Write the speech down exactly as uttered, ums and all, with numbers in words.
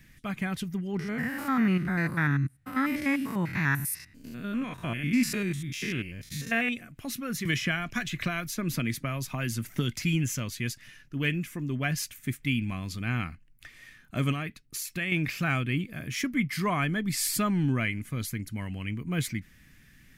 back out of the wardrobe. Army program. Five-day forecast. Uh, not high. He says chilly. Today, possibility of a shower, patchy clouds, some sunny spells, highs of thirteen Celsius. The wind from the west, fifteen miles an hour. Overnight, staying cloudy. Uh, should be dry, maybe some rain first thing tomorrow morning, but mostly